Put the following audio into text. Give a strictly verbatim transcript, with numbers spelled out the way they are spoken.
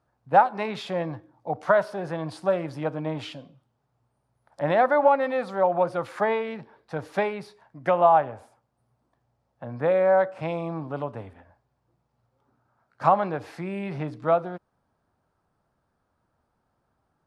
that nation oppresses and enslaves the other nation. And everyone in Israel was afraid to face Goliath. And there came little David, coming to feed his brothers.